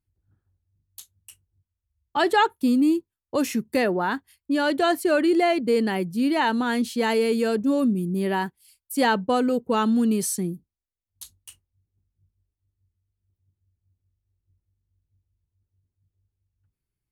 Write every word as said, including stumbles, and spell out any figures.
Ọjọ́ kìíní, oṣù kẹwàá ni ọjọ́ tí orílẹ̀-èdè Nàìjíríà máa ń ṣe ayẹyẹ ọdún òmìnira tí a bọ́ lóko amúnisìn.